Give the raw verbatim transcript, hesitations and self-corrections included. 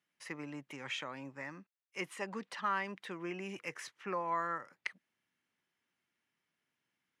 possibility of showing them. It's a good time to really explore